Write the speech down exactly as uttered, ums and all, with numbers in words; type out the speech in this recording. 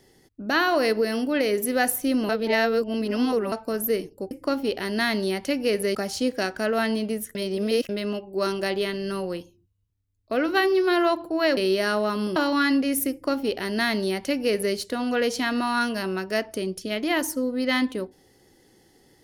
Baaweebwa engule ezibasiimu babira ab'egumi n'omululu bakoze ku Kofi Annan yategeeza akakiiko akalwaniriza emirembe mu ggwanga lya Norway. Oluvannyuma lw'okuweebwa ey'awamu, abawandiisi Kofi Annan yategeeza ekitongole ky'amawanga amagatte nti yali asuubira nti